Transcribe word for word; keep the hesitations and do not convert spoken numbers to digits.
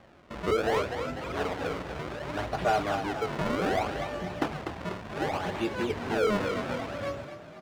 ano, nakasama dito. G P S.